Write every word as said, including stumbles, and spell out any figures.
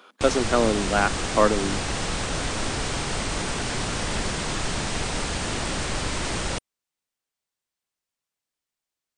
Cousin Helen laughed heartily.